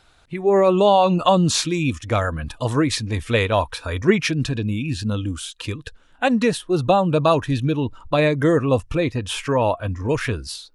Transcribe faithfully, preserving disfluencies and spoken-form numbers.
He wore a long, unsleeved garment of recently flayed oxhide, reaching to the knees in a loose kilt, and this was bound about his middle by a girdle of plaited straw and rushes.